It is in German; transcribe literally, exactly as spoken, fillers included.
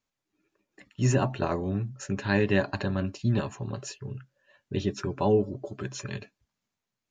Diese Ablagerungen sind Teil der Adamantina-Formation, welche zur Bauru-Gruppe zählt.